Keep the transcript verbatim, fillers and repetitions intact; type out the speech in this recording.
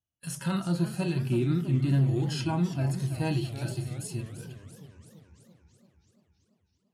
Es kann also Fälle geben, in denen Rotschlamm als gefährlich klassifiziert wird.